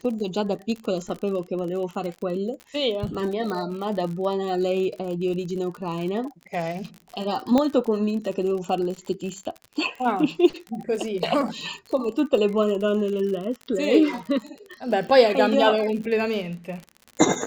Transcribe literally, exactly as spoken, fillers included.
assurdo, già da piccola sapevo che volevo fare quello, Sì, ma mia mamma, da buona, lei è di origine ucraina, ok. era molto convinta che dovevo fare l'estetista, Ah, così. come tutte le buone donne dell'est, lei. Sì. Vabbè, poi hai E io cambiato completamente.